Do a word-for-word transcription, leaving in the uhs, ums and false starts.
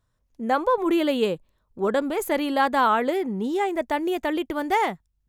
நம்ப முடியலையே, உடம்பே சரியில்லாத ஆளு நீயா இந்த தண்ணிய தள்ளிட்டு வந்த?